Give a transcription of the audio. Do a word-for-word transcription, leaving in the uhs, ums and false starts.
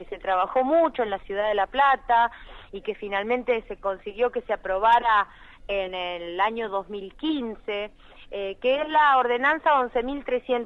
se trabajó mucho en la ciudad de La Plata y que finalmente se consiguió que se aprobara en el año dos mil quince, eh, que es la ordenanza once mil trescientos